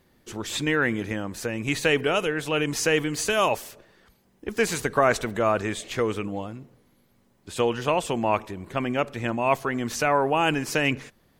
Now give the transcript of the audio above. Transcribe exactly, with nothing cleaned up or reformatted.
were sneering at him, saying, "He saved others, let him save himself, if this is the Christ of God, his chosen one." The soldiers also mocked him, coming up to him, offering him sour wine, and saying,